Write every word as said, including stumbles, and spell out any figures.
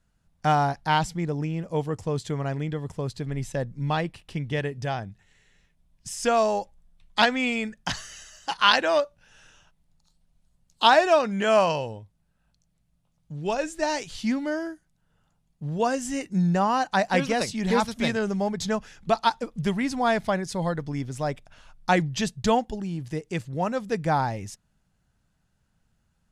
uh, asked me to lean over close to him, and I leaned over close to him, and he said, Mike can get it done. So, I mean, I don't, I don't know. Was that humor? Was it not? I, I guess you'd have to be there in the moment to know. But I, the reason why I find it so hard to believe is, like, I just don't believe that if one of the guys